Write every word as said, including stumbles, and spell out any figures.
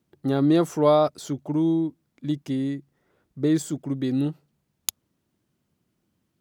Nyamia flua sukulu like bei sukulu benu.